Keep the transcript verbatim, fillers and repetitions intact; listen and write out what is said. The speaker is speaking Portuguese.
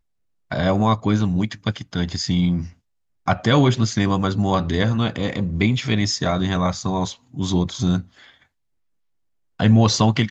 É uma coisa muito impactante, assim. Até hoje no cinema mais moderno é, é bem diferenciado em relação aos os outros, né? A emoção que ele